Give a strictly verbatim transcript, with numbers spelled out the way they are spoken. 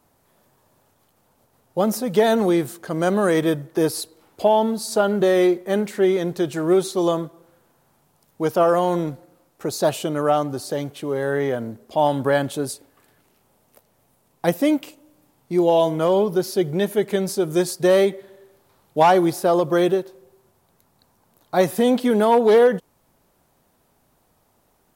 Once again, we've commemorated this Palm Sunday entry into Jerusalem with our own procession around the sanctuary and palm branches. I think you all know the significance of this day, why we celebrate it. I think you know where